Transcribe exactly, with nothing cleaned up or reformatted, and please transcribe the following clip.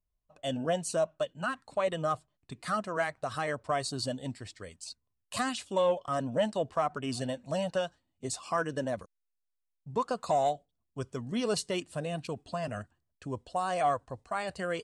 and rents up, but not quite enough to counteract the higher prices and interest rates. Cash flow on rental properties in Atlanta is harder than ever. Book a call with the Real Estate Financial Planner to apply our proprietary